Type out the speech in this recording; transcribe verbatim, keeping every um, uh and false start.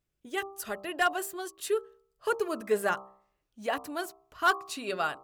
یتھ ژھۄٹہٕ ڈبس منٛز چھ ہوٚتمت غذا یتھ منٛز پھکھ چھ یوان۔